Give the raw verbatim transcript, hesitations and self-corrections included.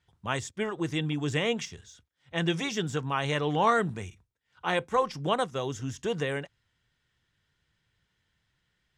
My spirit within me was anxious, and the visions of my head alarmed me. I approached one of those who stood there and